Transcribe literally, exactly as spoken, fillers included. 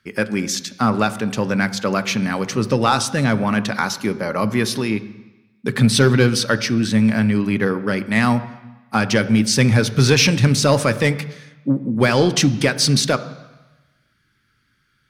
at least, uh, left until the next election now, which was the last thing I wanted to ask you about. Obviously, the Conservatives are choosing a new leader right now. Uh, Jagmeet Singh has positioned himself, I think, well to get some stuff.